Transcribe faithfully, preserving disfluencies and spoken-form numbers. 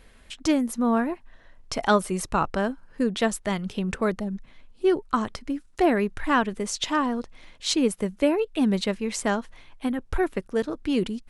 Dinsmore, to Elsie's papa, who just then came toward them, you ought to be very proud of this child. She is the very image of yourself, and a perfect little beauty,